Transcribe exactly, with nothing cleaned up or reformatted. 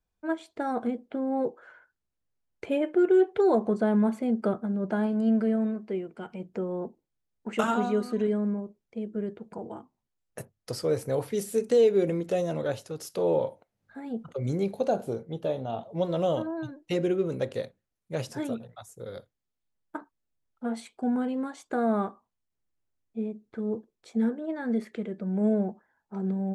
ました。えっと、テーブル等はございませんか？あの、ダイニング用のというか、えっと、お食事をするあ用のテーブルとかは。あ、えっと、そうですね。オフィステーブルみたいなのが一つと、はい。あとミニこたつみたいなものあのー、テーブル部分だけが一つあはい。ります。あ、かしこまりました。えっと、ちなみになんですけれども、あの、